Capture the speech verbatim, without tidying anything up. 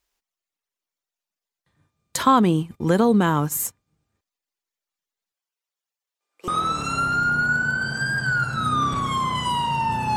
Tommy, little mouse.